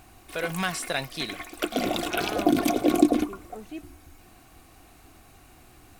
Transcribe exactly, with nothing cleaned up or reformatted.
pero es más tranquilo.